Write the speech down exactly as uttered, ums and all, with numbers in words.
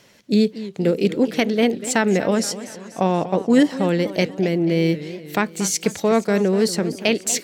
i et ukendt land sammen med os, og, og udholde, at man øh, faktisk skal prøve at gøre noget, som alt